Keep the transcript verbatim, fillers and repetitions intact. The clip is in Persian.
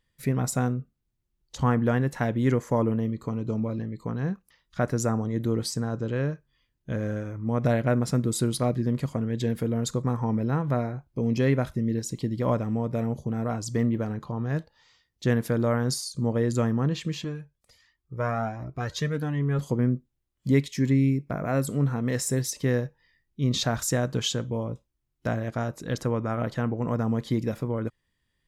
فیلم اصلا تایملاین طبیعی رو فالو نمیکنه، دنبال نمیکنه، خط زمانی درستی نداره. ما در حقیقت مثلا دو سه روز قبل دیدیم که خانم جنیفر لارنس گفت من حاملم و به اونجایی وقتی میرسه که دیگه آدما در اون خونه رو از بین میبرن کامل، جنیفر لارنس موقع زایمانش میشه و بچه به دنیا میاد. خب این یک جوری بعد از اون همه استرسی که این شخصیت داشته با در حقیقت ارتباط برقرار کردن با اون آدمایی که یک دفعه وارد